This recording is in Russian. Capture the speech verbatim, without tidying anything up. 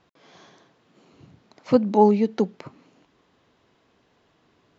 футбол ютуб